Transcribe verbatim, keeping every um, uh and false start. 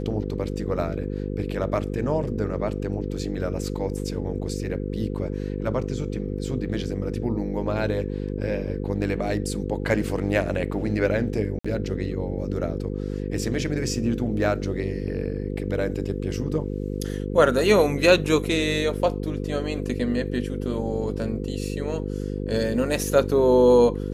molto particolare, perché la parte nord è una parte molto simile alla Scozia, con costiere a picco, e la parte sud, sud invece sembra tipo un lungomare eh, con delle vibes un po' californiane, ecco, quindi veramente un viaggio che io ho adorato. E se invece mi dovessi dire tu un viaggio che, che veramente ti è piaciuto? Guarda, io ho un viaggio che ho fatto ultimamente che mi è piaciuto tantissimo, eh, non è stato